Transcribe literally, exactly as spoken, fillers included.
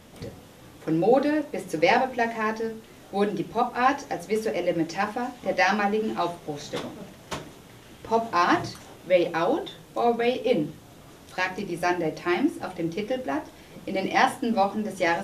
Von Mode bis zu Werbeplakate wurden die Pop Art als visuelle Metapher der damaligen Aufbruchsstimmung. Pop Art, way out or way in? Fragte die Sunday Times auf dem Titelblatt in den ersten Wochen des Jahres